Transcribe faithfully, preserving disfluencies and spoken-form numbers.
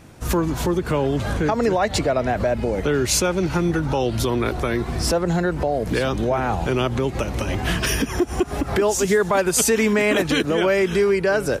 For the, for the cold. How many lights you got on that bad boy? There's seven hundred bulbs on that thing. seven hundred bulbs? Yeah. Wow. And I built that thing. Built here by the city manager, the yeah. way Dewey does it.